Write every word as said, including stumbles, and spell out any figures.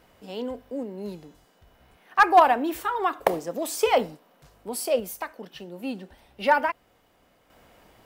Reino Unido. Agora, me fala uma coisa, você aí, você aí está curtindo o vídeo? Já dá